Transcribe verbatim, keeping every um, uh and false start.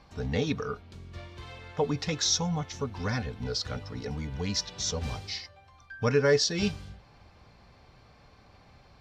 the neighbor. But we take so much for granted in this country, and we waste so much. What did I see?